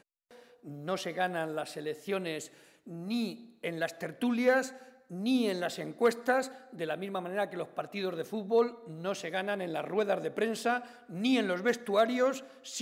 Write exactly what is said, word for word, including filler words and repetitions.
No se ganan las elecciones ni en las tertulias ni en las encuestas, de la misma manera que los partidos de fútbol no se ganan en las ruedas de prensa ni en los vestuarios,